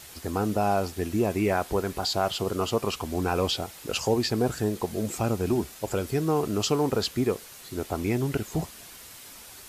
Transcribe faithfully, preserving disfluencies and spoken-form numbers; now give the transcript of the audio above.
Las demandas del día a día pueden pasar sobre nosotros como una losa. Los hobbies emergen como un faro de luz, ofreciendo no solo un respiro, sino también un refugio.